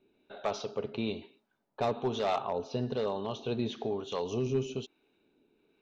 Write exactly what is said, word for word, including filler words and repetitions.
passa per aquí: cal posar al centre del nostre discurs els usos socials.